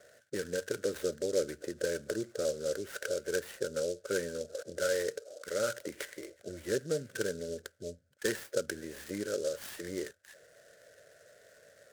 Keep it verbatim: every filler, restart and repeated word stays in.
jer ne treba zaboraviti da je brutalna ruska agresija na Ukrajinu, da je praktički u jednom trenutku destabilizirala svijet.